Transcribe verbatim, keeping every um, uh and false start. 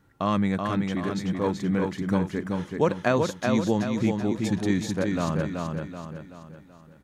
arming a country that's involved in military conflict. What else do you want people to do, Svetlana?